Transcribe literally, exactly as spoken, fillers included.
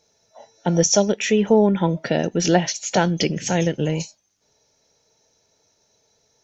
And the solitary horn-honker was left standing silently.